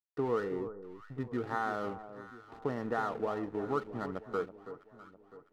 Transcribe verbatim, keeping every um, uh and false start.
stories did you have planned out while you were working on the first book?